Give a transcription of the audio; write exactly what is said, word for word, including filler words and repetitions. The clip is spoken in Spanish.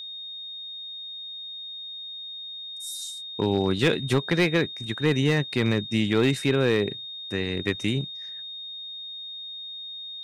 O yo, yo creo, yo creería que me, di- yo difiero de, de, de ti.